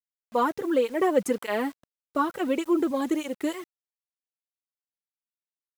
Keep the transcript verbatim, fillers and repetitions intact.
பாத்ரூம்ல என்னடா வச்சிருக்க? பாக்க வெடிகுண்டு மாதிரி இருக்கு.